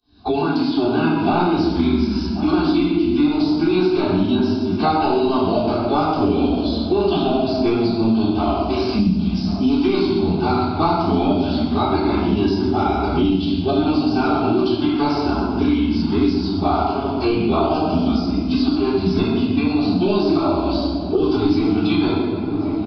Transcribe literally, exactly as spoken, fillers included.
como adicionar várias vezes. Imagine que temos três galinhas e cada uma bota quatro ovos. Quantos ovos temos no total? É simples. Em vez de contar quatro ovos de cada galinha separadamente, podemos usar a multiplicação. três vezes quatro é igual a doze. Isso quer dizer que temos doze ovos. Outro exemplo de